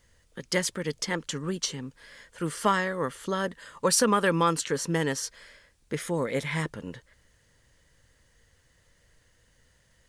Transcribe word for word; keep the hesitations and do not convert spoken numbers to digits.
A desperate attempt to reach him through fire or flood or some other monstrous menace before it happened.